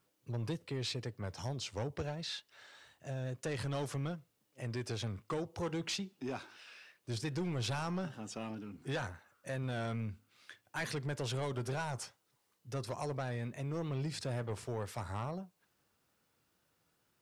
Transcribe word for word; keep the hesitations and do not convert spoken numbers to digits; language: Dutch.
Want dit keer zit ik met Hans Woperijs uh, tegenover me. En dit is een co-productie. Ja. Dus dit doen we samen. We gaan het samen doen. Ja, en um, eigenlijk met als rode draad dat we allebei een enorme liefde hebben voor verhalen.